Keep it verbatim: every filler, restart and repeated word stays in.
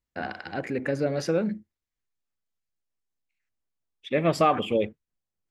آه، قتل كذا مثلا. شايفها صعبة شوية.